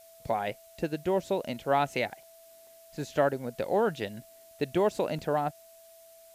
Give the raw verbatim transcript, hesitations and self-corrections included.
apply to the dorsal interosseae. So starting with the origin, the dorsal interosseae